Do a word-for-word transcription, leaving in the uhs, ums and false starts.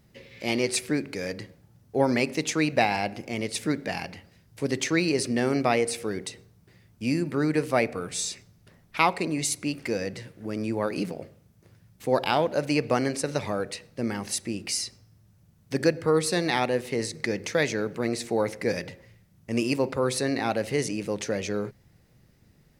and its fruit good, or make the tree bad and its fruit bad, for the tree is known by its fruit. You brood of vipers, how can you speak good when you are evil? For out of the abundance of the heart the mouth speaks. The good person out of his good treasure brings forth good, and the evil person out of his evil treasure